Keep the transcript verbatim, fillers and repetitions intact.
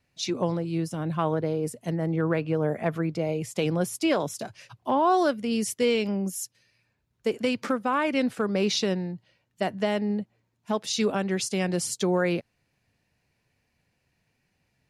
you only use on holidays, and then your regular everyday stainless steel stuff. All of these things, they, they provide information that then helps you understand a story.